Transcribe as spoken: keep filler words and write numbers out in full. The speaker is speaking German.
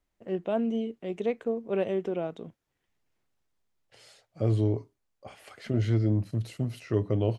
El Bandi, El Greco oder El Dorado? Also, ach, fuck, ich wünsche den fünfzig fünfzig Joker noch.